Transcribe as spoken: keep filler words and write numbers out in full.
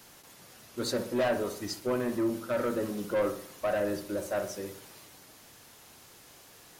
Los empleados disponen de un carro de minigolf para desplazarse.